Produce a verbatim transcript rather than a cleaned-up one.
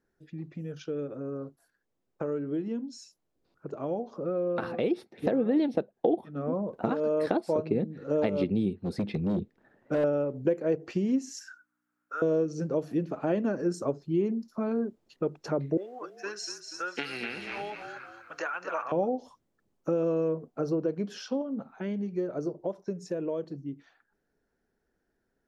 philippinische äh, Pharrell Williams hat auch. Äh, Ach echt? Ja, Pharrell Williams hat auch? Genau. Ach krass, äh, von, okay. Ein Genie, Musikgenie. Äh, Black Eyed Peas äh, sind auf jeden Fall, einer ist auf jeden Fall, ich glaube Tabu ist das Video und der andere auch. Äh, also da gibt es schon einige, also oft sind es ja Leute, die